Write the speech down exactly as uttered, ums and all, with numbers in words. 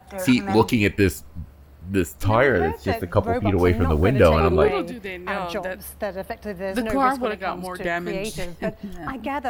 See, looking at this this tire that's just a couple feet away from the window, and I'm like, little do they know that, that effectively there's the no car would have got more damage. But I gather